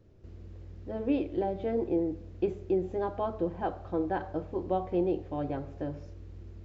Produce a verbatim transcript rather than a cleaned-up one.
the Red Legend in is in Singapore to help conduct a football clinic for youngsters